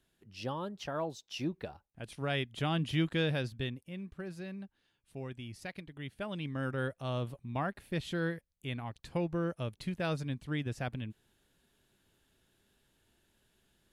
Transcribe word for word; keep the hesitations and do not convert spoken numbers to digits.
John Charles Giuca. That's right. John Giuca has been in prison for the second-degree felony murder of Mark Fisher in October of two thousand three. This happened in